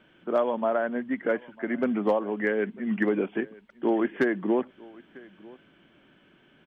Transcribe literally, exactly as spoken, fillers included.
sir अब हमारा energy crisis करीबन रिजॉल्व हो गया है इनकी वजह से, तो इससे ग्रोथ